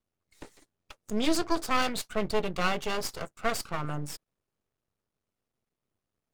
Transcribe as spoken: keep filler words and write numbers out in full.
The Musical Times printed a digest of press comments.